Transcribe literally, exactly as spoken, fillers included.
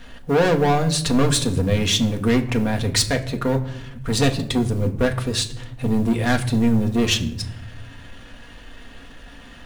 War was, to most of the nation, a great dramatic spectacle presented to them at breakfast and in the afternoon editions.